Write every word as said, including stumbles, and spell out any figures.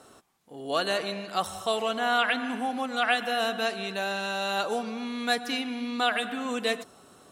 ولئن أخرنا عنهم العذاب إلى أمة معدودة